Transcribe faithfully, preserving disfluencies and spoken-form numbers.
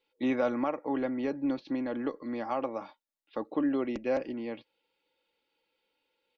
إذا المرء لم يدنس من اللؤم عرضه فكل رداء يرتديه